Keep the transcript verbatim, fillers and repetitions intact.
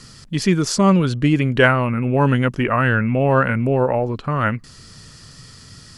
You see, the sun was beating down and warming up the iron more and more all the time.